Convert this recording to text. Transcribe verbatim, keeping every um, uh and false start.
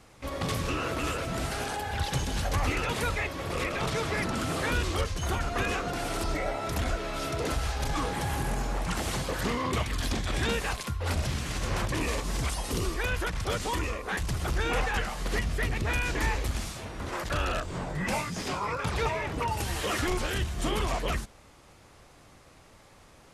Monster!